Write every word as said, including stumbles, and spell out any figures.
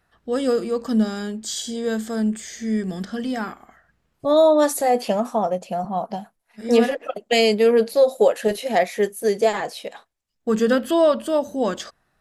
我有有可能七月份去蒙特利尔，哦，哇塞，挺好的，挺好的。你是因为准备就是坐火车去还是自驾去啊？我觉得坐坐火车。